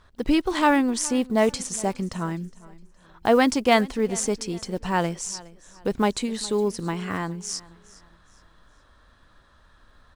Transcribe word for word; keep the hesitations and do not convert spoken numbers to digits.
The people having received notice a second time, I went again through the city to the palace, with my two swords in my hands.